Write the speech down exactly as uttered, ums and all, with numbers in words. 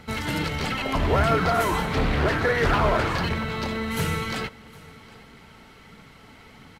Well done. Victory is ours.